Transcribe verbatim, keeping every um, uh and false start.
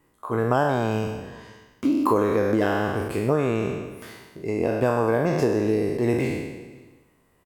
con le mani piccole che abbiamo, perché noi eh, abbiamo veramente delle, delle